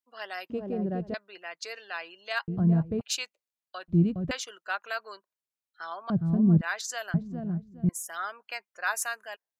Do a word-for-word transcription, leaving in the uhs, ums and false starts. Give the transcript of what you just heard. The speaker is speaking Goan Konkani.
भलायकी केंद्राच्या बिलाचेर लायिल्ल्या अनपेक्षीत अतिरिक्त शुल्काक लागून हांव मातसो निराश जालां. हें सामकें त्रासांत घाल